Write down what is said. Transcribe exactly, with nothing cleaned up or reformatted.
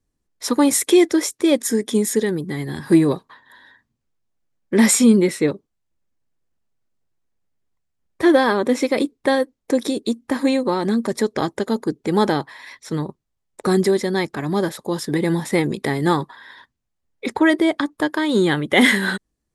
そこにスケートして通勤するみたいな、冬は。らしいんですよ。ただ、私が行った時、行った冬はなんかちょっと暖かくって、まだ、その、頑丈じゃないからまだそこは滑れませんみたいな。え、これであったかいんや、みたいな。